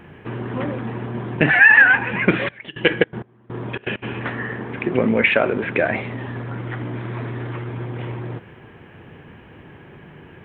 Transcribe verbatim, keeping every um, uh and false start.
Let's get one more shot of this guy.